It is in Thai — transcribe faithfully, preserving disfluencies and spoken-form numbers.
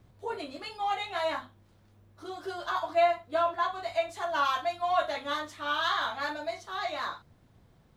พูดอย่างนี้ไม่โง่ได้ไงอ่ะคือคืออ่ะโอเคยอมรับว่าตัวเองฉลาดไม่โง่แต่งานช้างานมันไม่ใช่อ่ะ